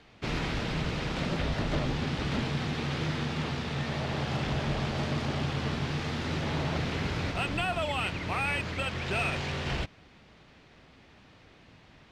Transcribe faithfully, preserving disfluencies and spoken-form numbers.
Another one finds the dust.